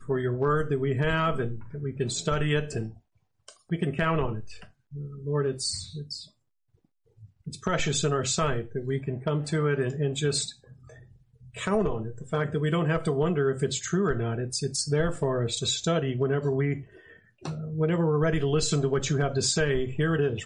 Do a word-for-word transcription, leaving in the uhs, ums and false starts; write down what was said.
for your word that we have, and that we can study it, and we can count on it. Uh, Lord, it's it's it's precious in our sight that we can come to it and, and just count on it. The fact that we don't have to wonder if it's true or not. It's it's there for us to study whenever we, uh, whenever we're ready to listen to what you have to say. Here it is,